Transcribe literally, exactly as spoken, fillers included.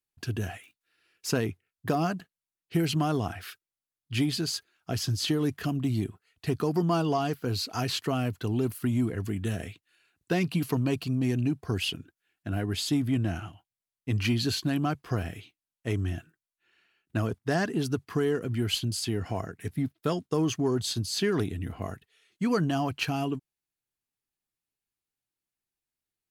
today. Say, God, here's my life. Jesus, I sincerely come to you. Take over my life as I strive to live for you every day. Thank you for making me a new person, and I receive you now. In Jesus' name I pray. Amen. Now, if that is the prayer of your sincere heart, if you felt those words sincerely in your heart, you are now a child of